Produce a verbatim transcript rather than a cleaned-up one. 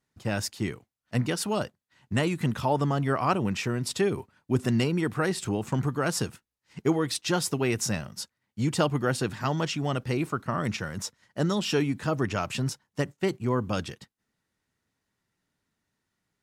Q. And guess what? Now you can call them on your auto insurance too with the Name Your Price tool from Progressive. It works just the way it sounds. You tell Progressive how much you want to pay for car insurance, and they'll show you coverage options that fit your budget.